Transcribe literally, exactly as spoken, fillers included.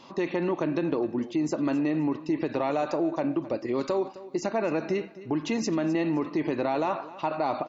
kennuu kan danda'u bulchiinsa manneen murtii federaalaa ta'uu kan dubbate yoo ta'u isa kana irratti bulchiinsi manneen murtii federaalaa har'aaf